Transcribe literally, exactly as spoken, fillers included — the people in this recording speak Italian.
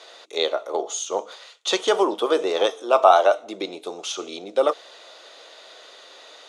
era rosso, c'è chi ha voluto vedere la bara di Benito Mussolini dalla